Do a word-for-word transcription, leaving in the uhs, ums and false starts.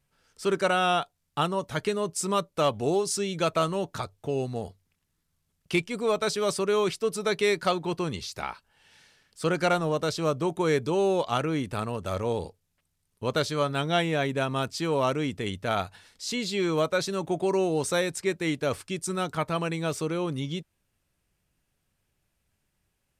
それからあの竹の詰まった防水型の格好も。結局私はそれを一つだけ買うことにした。それからの私はどこへどう歩いたのだろう。私は長い間街を歩いていた。始終私の心を押さえつけていた不吉な塊がそれを握って